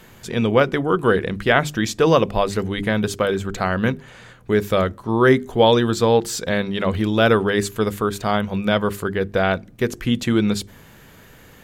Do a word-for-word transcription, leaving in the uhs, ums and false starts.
In the wet, they were great, and Piastri still had a positive weekend despite his retirement with uh, great quality results, and you know he led a race for the first time. He'll never forget that. Gets P two in the